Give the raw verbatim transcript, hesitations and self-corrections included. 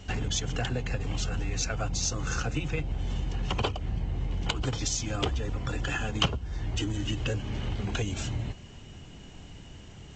هيلوكس يفتح لك. هذه موصلة لإسعافات الصاروخ خفيفة، ودرج السيارة جاي بالطريقة هذه جميل جدا. المكيف